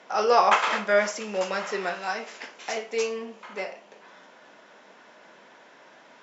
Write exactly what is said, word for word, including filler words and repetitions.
a lot of embarrassing moments in my life I think that